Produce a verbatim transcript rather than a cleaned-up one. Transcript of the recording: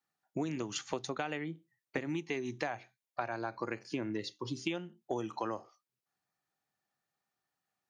Windows Photo Gallery permite editar para la corrección de exposición o el color.